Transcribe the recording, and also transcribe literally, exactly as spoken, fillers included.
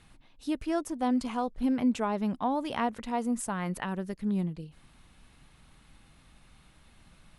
He appealed to them to help him in driving all the advertising signs out of the community.